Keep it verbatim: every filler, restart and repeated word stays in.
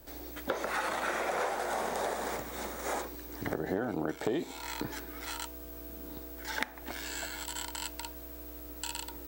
Over here and repeat.